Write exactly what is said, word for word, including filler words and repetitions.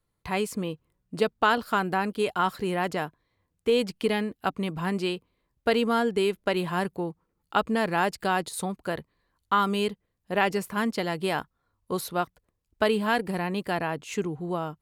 اٹھایس میں جب پال خاندان کے آخری راجا تیج کرن اپنے بھانجے پریمال دیو پریہار کو اپنا راج کاج سونپ کر آمیر راجستھان چلا گیا اس وقت پریہار گھرانے کا راج شروع ہوا ۔